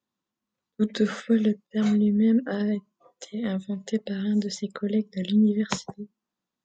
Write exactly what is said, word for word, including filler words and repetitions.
Toutefois, le terme lui-même a été inventé par un de ses collègues de l'université.